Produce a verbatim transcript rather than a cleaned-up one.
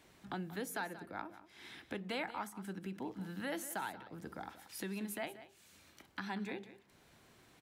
on this side of the graph, but they're asking for the people this side of the graph. So we're going to say one hundred